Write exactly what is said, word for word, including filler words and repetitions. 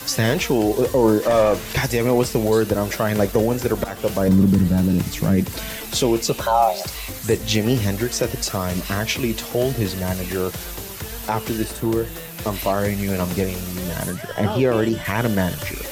substantial, or uh, God damn it, what's the word that I'm trying? Like the ones that are backed up by a little bit of evidence, right? So it's supposed that Jimi Hendrix at the time actually told his manager, after this tour, I'm firing you and I'm getting a new manager. And he already had a manager.